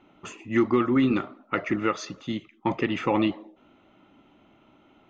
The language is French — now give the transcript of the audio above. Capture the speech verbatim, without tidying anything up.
Hugh Goldwyn à Culver City, en Californie.